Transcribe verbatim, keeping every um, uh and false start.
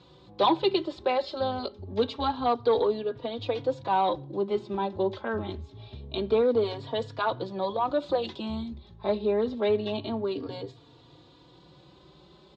Don't forget the spatula, which will help the oil to penetrate the scalp with its microcurrents. And there it is. Her scalp is no longer flaking. Her hair is radiant and weightless.